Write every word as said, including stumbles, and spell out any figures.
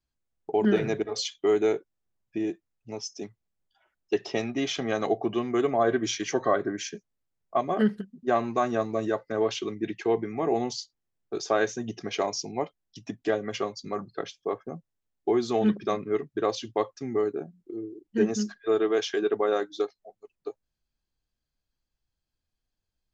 Orada Hıı. yine birazcık böyle bir, nasıl diyeyim, ya, kendi işim, yani, okuduğum bölüm ayrı bir şey, çok ayrı bir şey Hı ama hı. yandan yandan yapmaya başladığım bir iki hobim var. Onun s sayesinde gitme şansım var. Gidip gelme şansım var birkaç defa falan. O yüzden Hı onu hı. planlıyorum. Birazcık baktım böyle, ııı, Hı deniz hı. kıyıları ve şeyleri bayağı güzel onların da.